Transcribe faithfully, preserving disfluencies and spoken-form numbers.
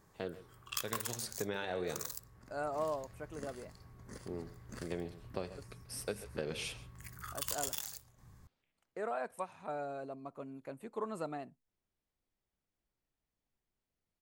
حلو. شكلك شخص اجتماعي قوي يعني. اه اه بشكل غبي يعني. امم جميل. طيب اسال يا باشا. اسالك ايه رايك في ح- لما كان كان في كورونا زمان؟